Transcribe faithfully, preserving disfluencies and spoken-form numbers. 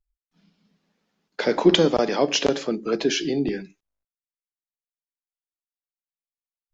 Kalkutta war die Hauptstadt von Britisch-Indien.